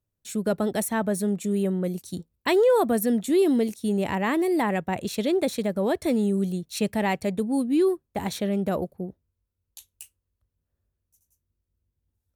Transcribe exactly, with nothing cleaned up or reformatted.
shugaban ƙasa Bazoum juyin mulki. An yi wa Bazoum juyin mulki ne a ranar Laraba ishirin da shida ga watan Yuli shekara ta dubu biyu da ashirin da uku.